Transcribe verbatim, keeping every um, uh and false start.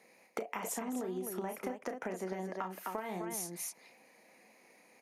The assemblies elected the President of France.